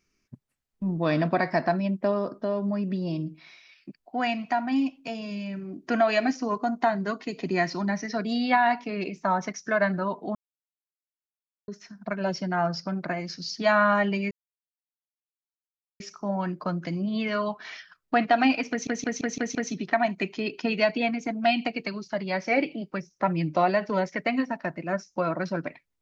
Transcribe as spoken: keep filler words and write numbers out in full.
Bueno, por acá también todo, todo muy bien. Cuéntame, em, tu novia me estuvo contando que querías una asesoría, que estabas explorando unos relacionados con redes sociales, con contenido. Cuéntame espe- espe- espe- específicamente qué, qué idea tienes en mente, qué te gustaría hacer y pues también todas las dudas que tengas acá te las puedo resolver.